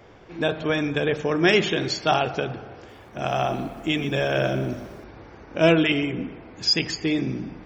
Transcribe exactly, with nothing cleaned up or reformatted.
that when the Reformation started um, in the early sixteenth